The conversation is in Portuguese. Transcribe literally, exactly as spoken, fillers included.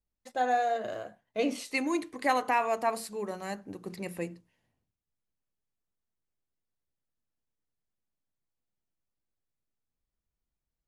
estar a, a insistir muito porque ela estava estava segura, não é? Do que eu tinha feito.